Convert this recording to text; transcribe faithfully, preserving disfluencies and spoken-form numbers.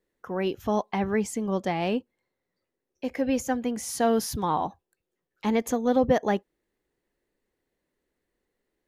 grateful every single day, it could be something so small. And it's a little bit like